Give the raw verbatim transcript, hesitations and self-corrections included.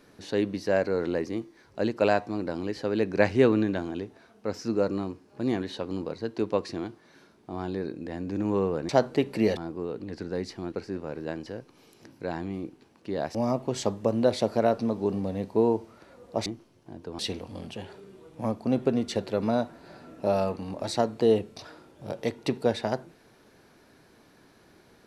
सही विचारहरूलाई चाहिँ अलिक कलात्मक ढङ्गले सबैले ग्राह्य हुने ढङ्गले प्रस्तुत गर्न पनि हामीले सक्नुपर्छ। त्यो पक्षमा उहाँले ध्यान दिनुभयो भने साध्यै क्रिया उहाँको नेतृत्वलाई क्षमता प्रस्तुत भएर जान्छ र हामी के आशा उहाँको सबभन्दा सकारात्मक गुण भनेको असील हुनुहुन्छ। उहाँ कुनै पनि क्षेत्रमा असाध्यै एक्टिभका साथ